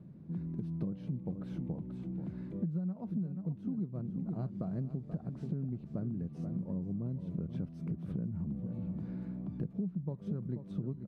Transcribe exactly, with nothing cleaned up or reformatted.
des deutschen Boxsports. Mit seiner offenen und zugewandten Art beeindruckte Axel mich beim letzten Euromines Wirtschaftsgipfel in Hamburg. Der Profiboxer blickt zurück